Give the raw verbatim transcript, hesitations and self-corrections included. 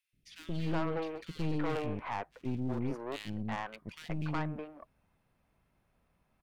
slowly, slowly have roots and protect climbing